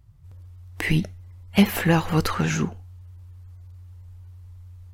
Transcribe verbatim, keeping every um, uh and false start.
puis effleure votre joue.